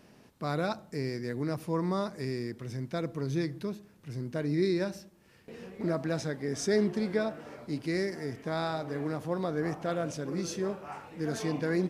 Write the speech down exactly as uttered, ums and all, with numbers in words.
para, eh, de alguna forma, eh, presentar proyectos, presentar ideas. Una plaza que es céntrica y que está, de alguna forma, debe estar al servicio de los ciento veinte